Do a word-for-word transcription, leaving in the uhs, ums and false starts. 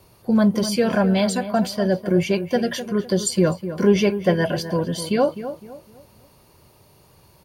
Documentació remesa consta de projecte d'explotació, projecte de restauració,